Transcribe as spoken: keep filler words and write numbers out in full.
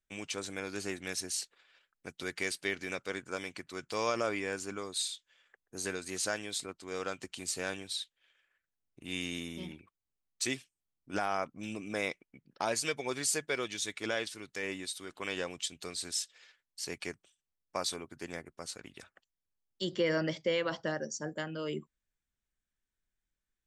mucho, hace menos de seis meses. Me tuve que despedir de una perrita también que tuve toda la vida desde los, desde los diez años, la tuve durante quince años. Y Sí. sí, la, no- me, a veces me pongo triste, pero yo sé que la disfruté y yo estuve con ella mucho, entonces sé que pasó lo que tenía que pasar y ya. Y que donde esté va a estar saltando y